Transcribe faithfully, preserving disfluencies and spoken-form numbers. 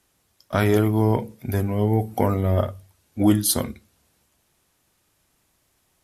hay algo de nuevo con la Wilson .